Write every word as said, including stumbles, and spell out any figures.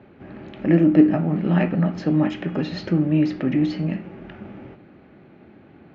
A little bit I would like, but not so much because it's still me who's producing it.